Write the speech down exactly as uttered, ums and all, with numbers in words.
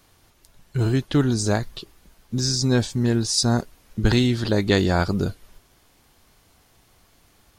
Rue Toulzac, dix-neuf mille cent Brive-la-Gaillarde